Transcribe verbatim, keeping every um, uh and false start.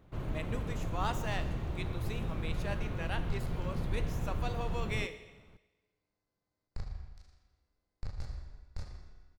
ਮੈਨੂੰ ਵਿਸ਼ਵਾਸ ਹੈ ਕਿ ਤੁਸੀਂ ਹਮੇਸ਼ਾ ਦੀ ਤਰ੍ਹਾਂ ਇਸ ਕੋਰਸ ਵਿੱਚ ਸਫਲ ਹੋਵੋਗੇ।